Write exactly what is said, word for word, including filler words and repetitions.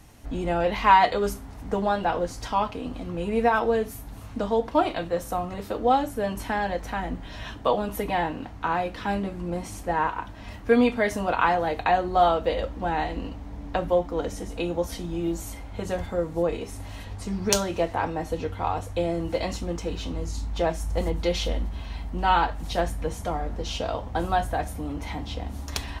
You know, it had, it was the one that was talking, and maybe that was the whole point of this song, and if it was, then ten out of ten. But once again, I kind of miss that. For me personally, what I like, I love it when a vocalist is able to use his or her voice to really get that message across, and the instrumentation is just an addition, not just the star of the show, unless that's the intention.